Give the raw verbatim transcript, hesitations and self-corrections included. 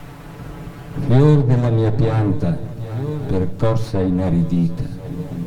Fior della mia pianta, percossa inaridita,